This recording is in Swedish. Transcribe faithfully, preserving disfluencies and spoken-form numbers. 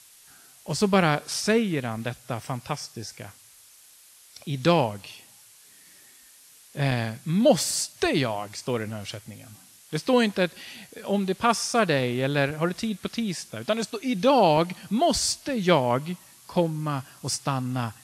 Och så bara säger han detta fantastiska. Idag eh, måste jag, står det i den här översättningen. Det står inte att om det passar dig eller har du tid på tisdag. Utan det står idag måste jag komma och stanna